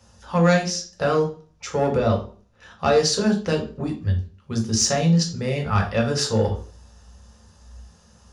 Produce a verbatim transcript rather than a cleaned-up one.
Horace L. Traubel. I assert that Whitman was the sanest man I ever saw.